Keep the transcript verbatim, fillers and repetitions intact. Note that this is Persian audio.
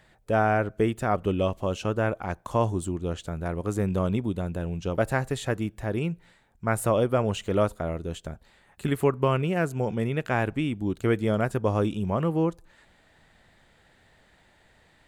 در بیت عبدالله پاشا در عکا حضور داشتند، در واقع زندانی بودند در اونجا و تحت شدیدترین مصائب و مشکلات قرار داشتند. کلیفورد بارنی از مؤمنین غربی بود که به دیانت بهایی ایمان آورد